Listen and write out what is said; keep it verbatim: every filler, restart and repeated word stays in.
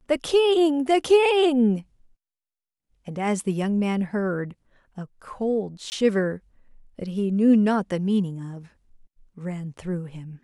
The king! The king!" And as the young man heard, a cold shiver that he knew not the meaning of ran through him.